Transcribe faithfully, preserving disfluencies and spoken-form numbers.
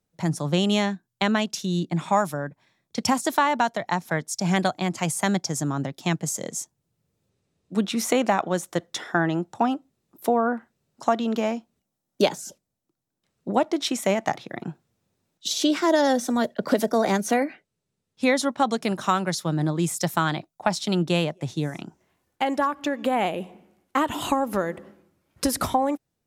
Pennsylvania, M I T, and Harvard to testify about their efforts to handle anti-Semitism on their campuses. Would you say that was the turning point for Claudine Gay? Yes. What did she say at that hearing? She had a somewhat equivocal answer. Here's Republican Congresswoman Elise Stefanik questioning Gay at the hearing. And Doctor Gay, at Harvard, does calling